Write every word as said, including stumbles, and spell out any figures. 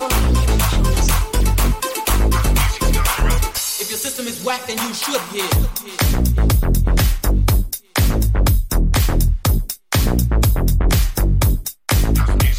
If your system is whack, then you should hear.